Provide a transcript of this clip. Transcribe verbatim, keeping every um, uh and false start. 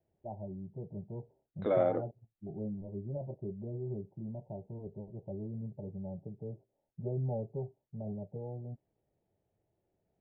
pasadito de pronto en Claro. casa o en la oficina, porque a veces el clima acá, sobre todo que está lloviendo impresionante, entonces yo en moto, imagínate vos,